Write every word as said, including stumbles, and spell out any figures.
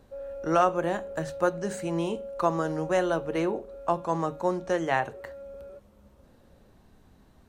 L'obra es pot definir com a novel·la breu o com a conte llarg.